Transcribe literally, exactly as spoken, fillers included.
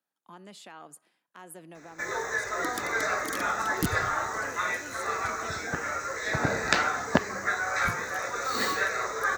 on the shelves as of November first.